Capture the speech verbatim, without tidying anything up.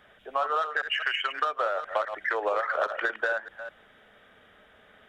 İnaqurasiya çıxışında da faktiki olaraq əslində